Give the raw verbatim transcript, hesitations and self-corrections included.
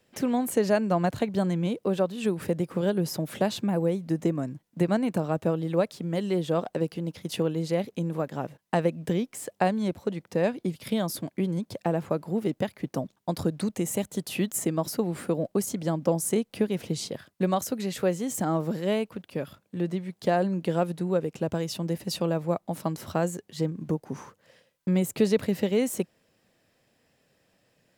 Tout le monde, c'est Jeanne dans Ma Track Bien-Aimée. Aujourd'hui, je vous fais découvrir le son Flash My Way de Damon. Damon est un rappeur lillois qui mêle les genres avec une écriture légère et une voix grave. Avec Drix, ami et producteur, il crée un son unique, à la fois groove et percutant. Entre doute et certitude, ces morceaux vous feront aussi bien danser que réfléchir. Le morceau que j'ai choisi, c'est un vrai coup de cœur. Le début calme, grave doux, avec l'apparition d'effets sur la voix en fin de phrase, j'aime beaucoup. Mais ce que j'ai préféré, c'est